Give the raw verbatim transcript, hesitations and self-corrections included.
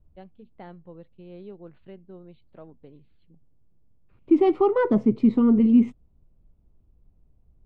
E anche il tempo, perché io col freddo mi ci trovo benissimo. Ti sei informata se ci sono degli